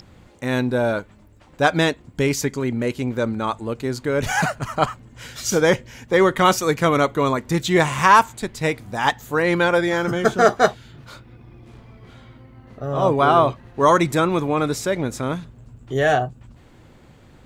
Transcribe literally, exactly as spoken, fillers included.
And uh, that meant basically making them not look as good. So they, they were constantly coming up going like, did you have to take that frame out of the animation? oh, oh, wow. Boy. We're already done with one of the segments, huh? Yeah.